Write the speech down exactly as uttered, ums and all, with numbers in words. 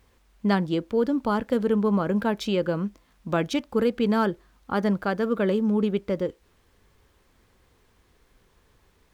நான் எப்போதும் பார்க்க விரும்பும் அருங்காட்சியகம் பட்ஜெட் குறைப்பினால் அதன் கதவுகளை மூடிவிட்டது.